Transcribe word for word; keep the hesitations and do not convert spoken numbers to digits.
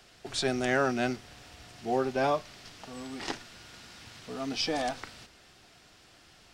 hooks in there and then board it out, or we put it on the shaft.